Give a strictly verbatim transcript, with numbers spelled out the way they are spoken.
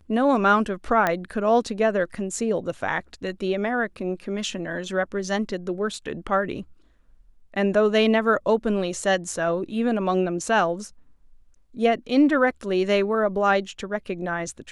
No amount of pride could altogether conceal the fact that the American commissioners represented the worsted party, and though they never openly said so, even among themselves, yet indirectly they were obliged to recognize the